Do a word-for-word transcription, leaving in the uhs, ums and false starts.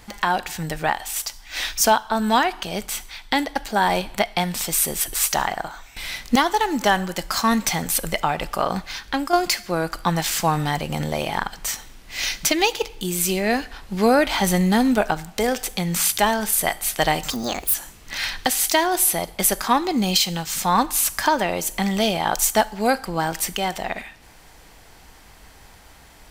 out from the rest. So I'll mark it and apply the emphasis style. Now that I'm done with the contents of the article, I'm going to work on the formatting and layout. To make it easier, Word has a number of built-in style sets that I can use. A style set is a combination of fonts, colors, and layouts that work well together.